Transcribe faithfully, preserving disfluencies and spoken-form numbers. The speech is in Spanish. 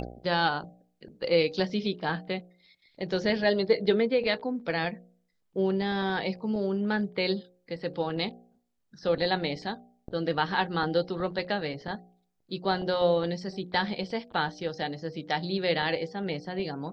ya eh, clasificaste. Entonces realmente yo me llegué a comprar una, es como un mantel que se pone sobre la mesa, donde vas armando tu rompecabezas y cuando necesitas ese espacio, o sea, necesitas liberar esa mesa, digamos,